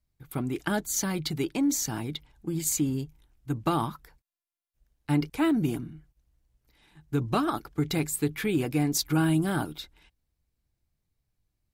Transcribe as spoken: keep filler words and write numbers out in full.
From the outside to the inside, we see the bark and cambium. The bark protects the tree against drying out,